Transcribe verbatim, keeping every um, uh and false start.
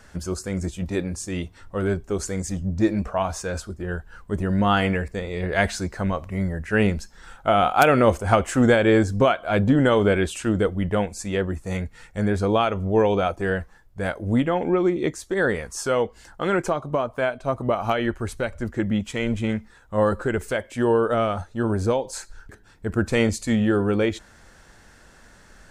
those things that you didn't see, or the, those things that you didn't process with your with your mind, or th- actually come up during your dreams. Uh, I don't know if the, how true that is, but I do know that it's true that we don't see everything, and there's a lot of world out there that we don't really experience. So I'm going to talk about that, talk about how your perspective could be changing or could affect your uh, your results. It pertains to your relationship.